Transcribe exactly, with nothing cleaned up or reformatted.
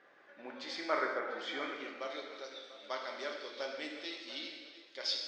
muchísima repercusión. Y el barrio va a cambiar totalmente y casi